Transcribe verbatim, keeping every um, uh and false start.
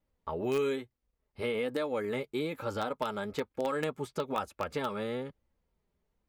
आवय, हें येदें व्हडलें एक हजार पानांचें पोरणें पुस्तक वाचपाचें हांवें?